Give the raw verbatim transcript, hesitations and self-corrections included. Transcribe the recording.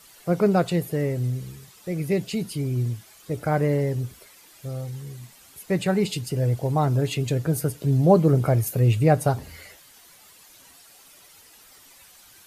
făcând aceste exerciții pe care specialiștii ți le recomandă și încercând să schimbi modul în care îți trăiești viața,